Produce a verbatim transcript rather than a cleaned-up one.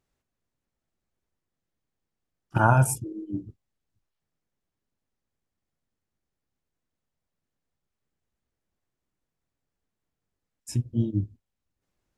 Ah, sim. Sim.